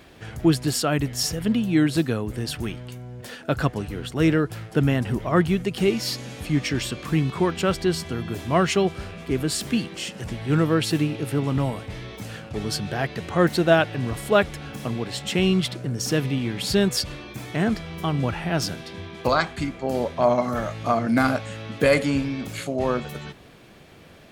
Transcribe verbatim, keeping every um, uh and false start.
was decided seventy years ago this week. A couple years later, the man who argued the case, future Supreme Court Justice Thurgood Marshall, gave a speech at the University of Illinois. We'll listen back to parts of that and reflect on what has changed in the seventy years since and on what hasn't. Black people are are not begging for